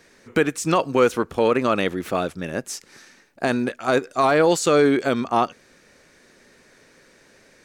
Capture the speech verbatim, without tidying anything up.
but it's not worth reporting on every five minutes. And I, I also am... Uh,